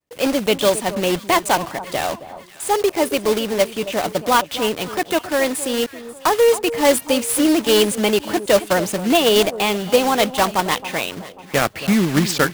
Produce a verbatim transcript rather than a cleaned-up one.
Individuals have made bets on crypto, some because they believe in the future of the blockchain and cryptocurrency, others because they've seen the gains many crypto firms have made and they want to jump on that train. Yeah, Pew Research